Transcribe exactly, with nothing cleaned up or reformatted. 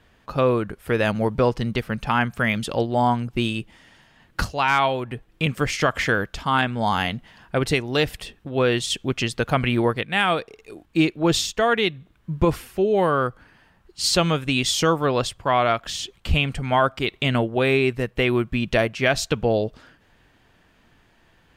code for them were built in different time frames along the cloud infrastructure timeline. I would say Lyft was, which is the company you work at now, it was started before some of these serverless products came to market in a way that they would be digestible.